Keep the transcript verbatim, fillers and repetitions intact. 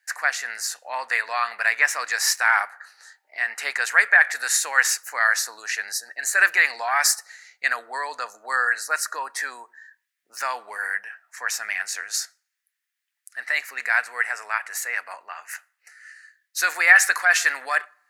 questions all day long, but I guess I'll just stop and take us right back to the source for our solutions. And instead of getting lost in a world of words, let's go to the Word for some answers. And thankfully, God's Word has a lot to say about love. So if we ask the question, what